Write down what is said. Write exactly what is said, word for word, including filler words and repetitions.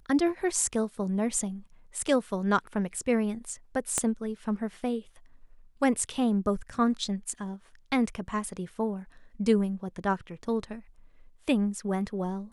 Under her skillful nursing, skillful not from experience, but simply from her faith, whence came both conscience of and capacity for doing what the doctor told her, things went well.